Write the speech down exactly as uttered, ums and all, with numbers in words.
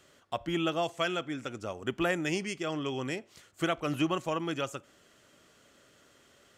Appeal लगाओ, final appeal तक जाओ। रिप्लाई नहीं भी किया उन लोगों ने, फिर आप कंज्यूमर फोरम में जा सकते